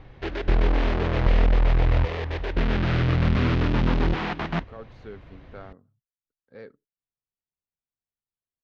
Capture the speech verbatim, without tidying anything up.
Couchsurfing, tá. É